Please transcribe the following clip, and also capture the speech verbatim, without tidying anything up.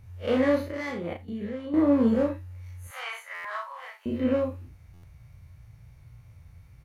En Australia y Reino Unido se estrenó con el título